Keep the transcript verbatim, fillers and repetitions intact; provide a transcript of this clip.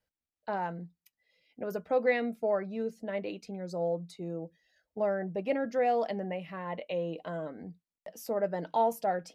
Um, and it was a program for youth nine to eighteen years old to learn beginner drill. And then they had a um, sort of an all-star